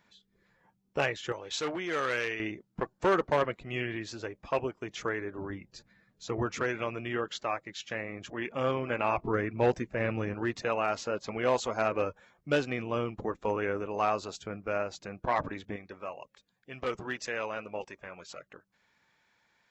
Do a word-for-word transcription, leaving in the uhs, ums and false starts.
Thanks, Charlie. So we are a, Preferred Apartment Communities is a publicly traded REIT. So we're traded on the New York Stock Exchange. We own and operate multifamily and retail assets, and we also have a mezzanine loan portfolio that allows us to invest in properties being developed in both retail and the multifamily sector.